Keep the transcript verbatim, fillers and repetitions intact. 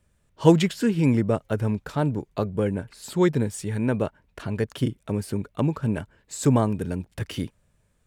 ꯍꯧꯖꯤꯛꯁꯨ ꯍꯤꯡꯂꯤꯕ ꯑꯙꯝ ꯈꯥꯟꯕꯨ ꯑꯛꯕꯔꯅ ꯁꯣꯏꯗꯅ ꯁꯤꯍꯟꯅꯕ ꯊꯥꯡꯒꯠꯈꯤ ꯑꯃꯁꯨꯡ ꯑꯃꯨꯛ ꯍꯟꯅ ꯁꯨꯃꯥꯡꯗ ꯂꯪꯊꯈꯤ꯫